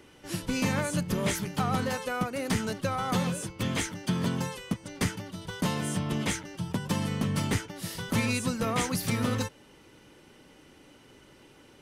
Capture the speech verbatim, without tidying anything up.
Behind the doors we all left out in the dark. Greed will always fuel the